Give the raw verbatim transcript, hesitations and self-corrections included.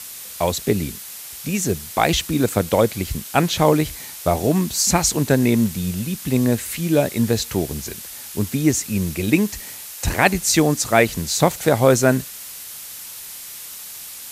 aus Berlin. Diese Beispiele verdeutlichen anschaulich, warum SaaS-Unternehmen die Lieblinge vieler Investoren sind und wie es ihnen gelingt, traditionsreichen Softwarehäusern